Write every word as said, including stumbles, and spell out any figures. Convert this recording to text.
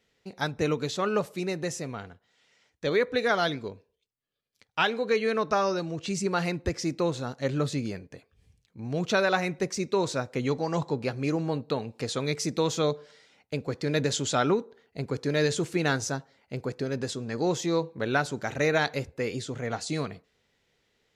ante lo que son los fines de semana. Te voy a explicar algo. Algo que yo he notado de muchísima gente exitosa es lo siguiente. Mucha de la gente exitosa que yo conozco, que admiro un montón, que son exitosos en cuestiones de su salud, en cuestiones de sus finanzas, en cuestiones de sus negocios, ¿verdad? Su carrera este, y sus relaciones.